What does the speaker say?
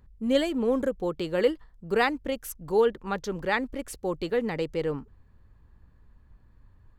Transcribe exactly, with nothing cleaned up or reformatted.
நிலை மூன்று போட்டிகளில் கிராண்ட் பிரிக்ஸ் கோல்ட் மற்றும் கிராண்ட் பிரிக்ஸ் போட்டிகள் நடைபெறும்.